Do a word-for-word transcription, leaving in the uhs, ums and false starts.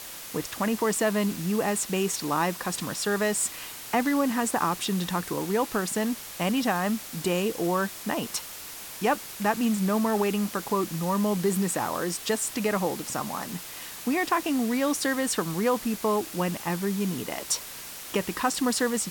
With twenty-four seven U S-based live customer service, everyone has the option to talk to a real person anytime, day or night. Yep, that means no more waiting for, quote, normal business hours just to get a hold of someone. We are talking real service from real people whenever you need it. Get the customer service